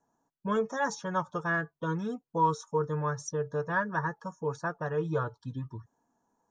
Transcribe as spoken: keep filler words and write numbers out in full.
مهمتر از شناخت و قدردانی، بازخورد موثر دادن و حتی فرصت برای یادگیری بود.